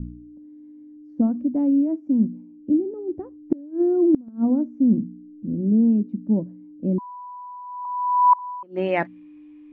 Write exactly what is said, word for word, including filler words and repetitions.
Só que daí, assim, ele não tá tão mal assim. Ele, tipo, ele, ele é